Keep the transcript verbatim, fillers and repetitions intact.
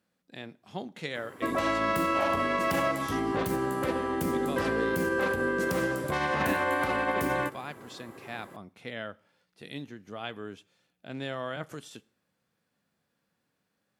And home care agencies because of a fifty-five percent cap on care to injured drivers, and there are efforts to